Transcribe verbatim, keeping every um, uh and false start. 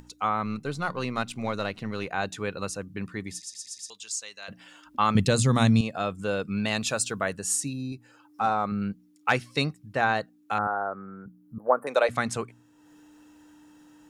Um, there's not really much more that I can really add to it unless I've been previously. I'll just say that um, it does remind me of the Manchester by the Sea. Um, I think that um, one thing that I find so